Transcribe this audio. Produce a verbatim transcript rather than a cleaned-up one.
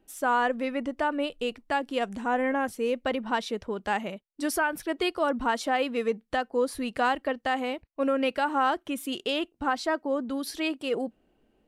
सार विविधता में एकता की अवधारणा से परिभाषित होता है, जो सांस्कृतिक और भाषाई विविधता को स्वीकार करता है। उन्होंने कहा, किसी एक भाषा को दूसरे के ऊपर